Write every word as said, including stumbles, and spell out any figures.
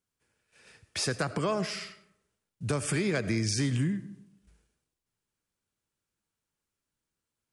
Puis cette approche d'offrir à des élus